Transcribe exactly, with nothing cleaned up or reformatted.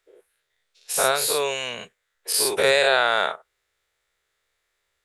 Langsung supaya